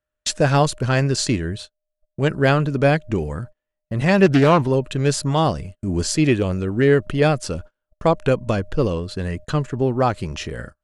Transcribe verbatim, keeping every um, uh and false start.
reached the house behind the cedars, went round to the back door, and handed the envelope to Miss Molly, who was seated on the rear piazza, propped up by pillows in a comfortable rocking chair.